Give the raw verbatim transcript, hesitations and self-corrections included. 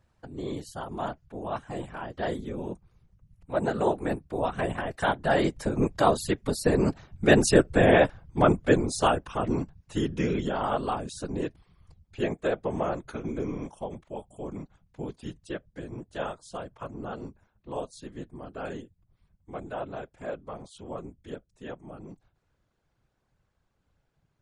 อันนี้สามารถปัวให้หายได้อยู่วัณโรคแม่นปัวให้หายขาดได้ถึง เก้าสิบเปอร์เซ็นต์ แม้นเสียแต่มันเป็นสายพันธุ์ที่ดื้อยาหลายชนิดเพียงแต่ประมาณครึ่งหนึ่งของพวกคนผู้ที่เจ็บเป็นจากสายพันธุ์นั้นรอดชีวิตมาได้บรรดานายแพทย์บางส่วนเปรียบเทียบมัน